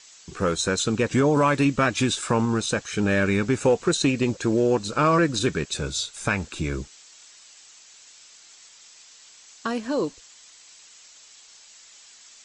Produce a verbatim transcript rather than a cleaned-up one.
Process and get your I D badges from reception area before proceeding towards our exhibitors. Thank you. I hope